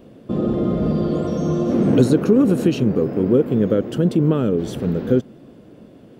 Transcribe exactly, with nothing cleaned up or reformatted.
As the crew of a fishing boat were working about twenty miles from the coast,